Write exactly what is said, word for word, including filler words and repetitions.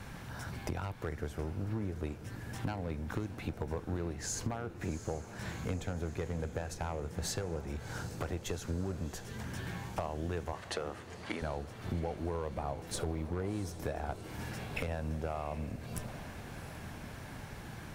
The operators were really not only good people, but really smart people in terms of getting the best out of the facility, but it just wouldn't uh, live up to, you know, what we're about. So we raised that, and um,